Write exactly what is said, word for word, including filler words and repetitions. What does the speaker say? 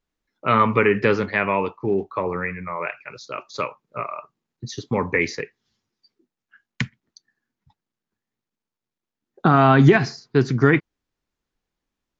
um, but it doesn't have all the cool coloring and all that kind of stuff. So uh, it's just more basic. Uh, yes, that's a great